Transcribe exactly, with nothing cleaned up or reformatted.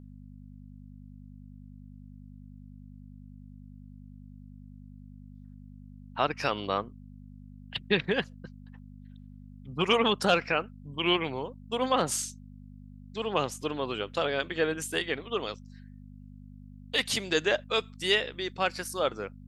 Tarkan'dan durur mu Tarkan? Durur mu? Durmaz. Durmaz. Durmaz hocam. Tarkan bir kere listeye geldi mi durmaz. Ekim'de de Öp diye bir parçası vardı.